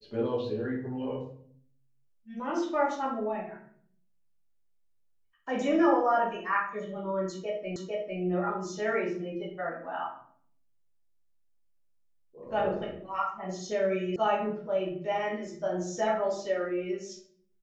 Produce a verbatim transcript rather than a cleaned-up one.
spinoff series from Lost? Not as far as I'm aware. I do know a lot of the actors went on to get things, getting their own series, and they did very well. The guy who played Locke had a series. The guy who played Ben has done several series.